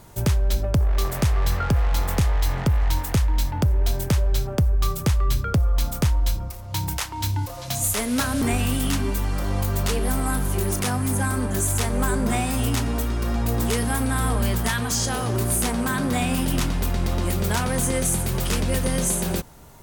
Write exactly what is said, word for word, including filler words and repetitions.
Say my name, even love feels going under. Say my name, you don't know it, I'ma show it. Say my name, you're not resisting, keep your distance.